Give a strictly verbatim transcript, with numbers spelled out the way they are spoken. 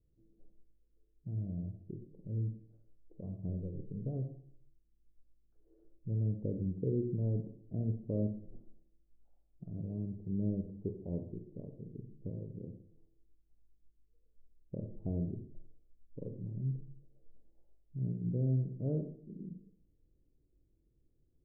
Ah, six, eight, try and hide everything else. I'm going to type in edit mode, and first I want to make two objects out of it. So just first hide it for the moment, and then well